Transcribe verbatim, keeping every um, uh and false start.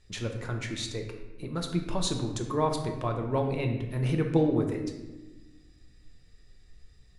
of a country stick. It must be possible to grasp it by the wrong end and hit a ball with it.